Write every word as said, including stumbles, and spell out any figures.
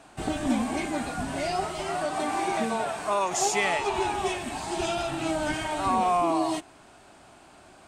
Oh shit. Oh.